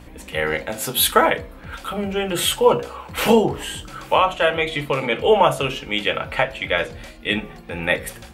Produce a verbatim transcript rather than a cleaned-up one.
is caring and subscribe. Come and join the squad. Whoa! Whilst trying, make sure you follow me on all my social media, and I'll catch you guys in the next